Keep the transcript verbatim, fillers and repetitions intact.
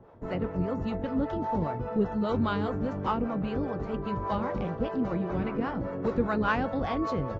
set of wheels you've been looking for. With low miles, this automobile will take you far and get you where you want to go. With a reliable engine